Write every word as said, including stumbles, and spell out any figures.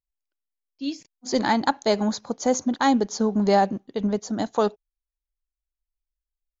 Dies muss in einen Abwägungsprozess mit einbezogen werden, wenn wir zum Erfolg kommen wollen.